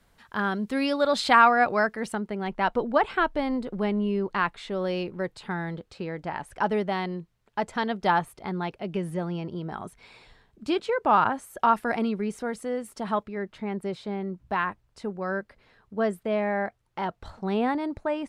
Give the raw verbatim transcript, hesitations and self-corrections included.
um, threw you a little shower at work or something like that. But what happened when you actually returned to your desk, other than a ton of dust and like a gazillion emails? Did your boss offer any resources to help your transition back to work? Was there a plan in place